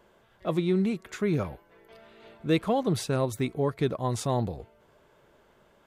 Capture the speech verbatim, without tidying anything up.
of a unique trio. They call themselves the Orchid Ensemble.